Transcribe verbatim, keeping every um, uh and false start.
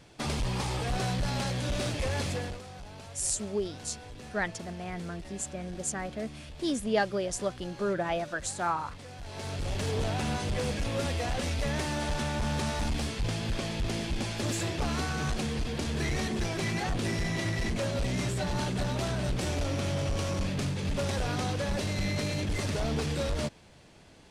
Sweet, grunted a man monkey standing beside her. He's the ugliest looking brute I ever saw.